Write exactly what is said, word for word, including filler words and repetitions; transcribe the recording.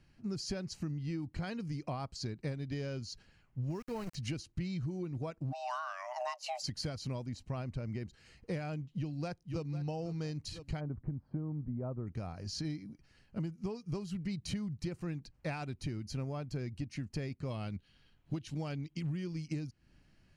in the sense from you, kind of the opposite, and it is we're going to just be who and what we are, success in all these primetime games, and you'll let the moment kind of consume the other guys. See, I mean, those, those would be two different attitudes, and I wanted to get your take on which one it really is